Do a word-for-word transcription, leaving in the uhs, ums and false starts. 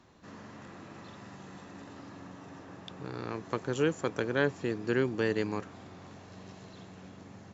покажи фотографии дрю бэрримор